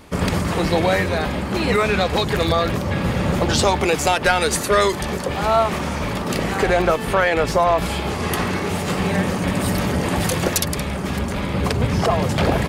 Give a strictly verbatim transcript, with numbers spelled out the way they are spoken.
was the way that you ended up hooking him on. I'm just hoping it's not down his throat. Oh. Could end up fraying us off. Solid.